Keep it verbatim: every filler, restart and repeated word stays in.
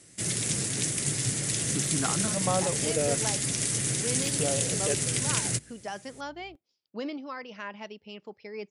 So viele andere Male oder Who doesn't love it? Women who already had heavy, painful periods